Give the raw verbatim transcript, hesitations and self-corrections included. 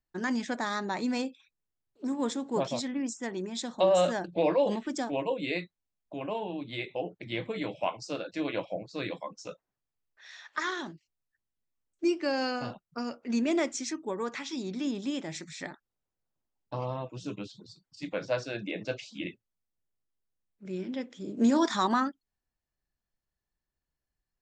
那你说答案吧，因为如果说果哈哈，皮是绿色，里面是红呃，色，果肉我们会叫果肉也果肉也哦也会有黄色的，就有红色有黄色啊，那个啊呃，里面的其实果肉它是一粒一粒的，是不是？啊，不是不是不是，基本上是连着皮的。连着皮，猕猴桃吗？